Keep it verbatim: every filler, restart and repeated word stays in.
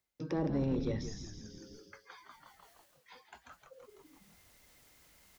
de ellas.